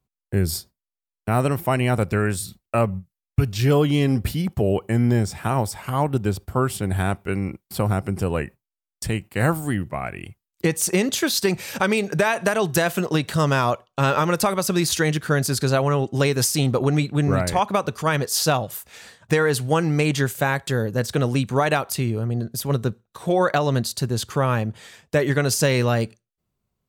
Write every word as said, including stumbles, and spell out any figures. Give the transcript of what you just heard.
is now that I'm finding out that there's a bajillion people in this house, how did this person happen so happen to like take everybody? It's interesting. I mean, that that'll definitely come out. Uh, I'm going to talk about some of these strange occurrences because I want to lay the scene. But when we when right. we talk about the crime itself, there is one major factor that's going to leap right out to you. I mean, it's one of the core elements to this crime that you're going to say, like,